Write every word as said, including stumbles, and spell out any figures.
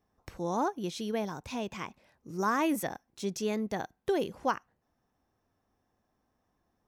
婆也是一位老太太 Liza 之间的对话。